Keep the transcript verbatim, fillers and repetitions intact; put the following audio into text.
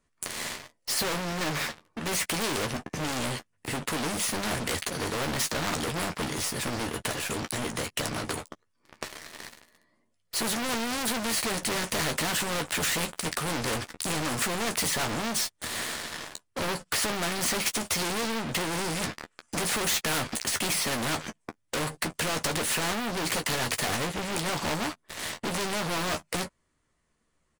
som beskrev mer hur polisen arbetade. Det var nästan aldrig några poliser som huvudpersoner i deckarna då. Så småningom så beslöt vi att det här kanske var ett projekt vi kunde genomföra tillsammans. Och sommaren sextiotre gjorde vi de första skisserna och pratade fram vilka karaktärer vi ville ha. Vi ville ha ett